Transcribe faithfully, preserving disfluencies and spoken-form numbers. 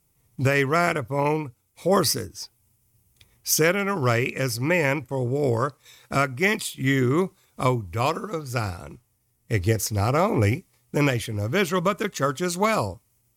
They ride upon horses, set in array as men for war against you, O daughter of Zion, against not only the nation of Israel, but the church as well.